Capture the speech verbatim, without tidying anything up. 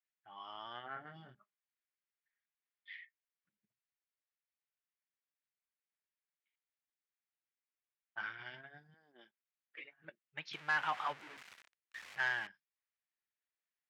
อ๋อ อา ไม่ ไม่คิดมาก เอา เอา อา